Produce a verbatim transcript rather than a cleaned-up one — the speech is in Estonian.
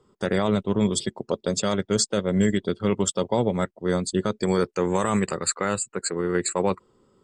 reaalne turundusliku potentsiaali tõstev, müügitööd hõlbustav kaubamärk või on see igati muudetav vara, mida kas kajastatakse või võiks vabalt